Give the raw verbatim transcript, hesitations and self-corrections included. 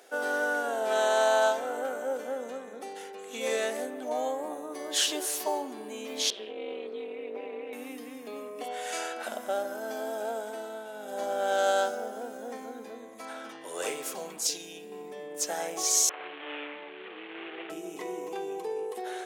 愿我是风里细雨啊，微风尽在心。